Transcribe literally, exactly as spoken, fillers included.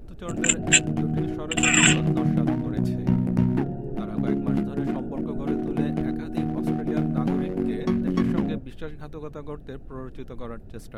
গুপ্তচরদের এক জটিল ষড়যন্ত্র নস্যাৎ করেছে। তারা কয়েক মাস ধরে সম্পর্ক গড়ে তুলে একাধিক অস্ট্রেলিয়ান নাগরিককে দেশের সঙ্গে বিশ্বাসঘাতকতা করতে প্ররোচিত করার চেষ্টা